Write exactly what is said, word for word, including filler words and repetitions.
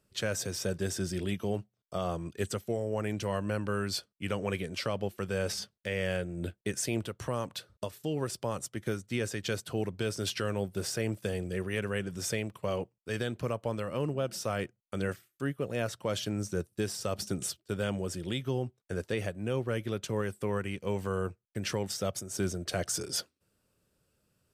Chess has said this is illegal. Um, it's a forewarning to our members. You don't want to get in trouble for this. And it seemed to prompt a full response because D S H S told a business journal the same thing. They reiterated the same quote. They then put up on their own website on their frequently asked questions that this substance to them was illegal and that they had no regulatory authority over controlled substances in Texas.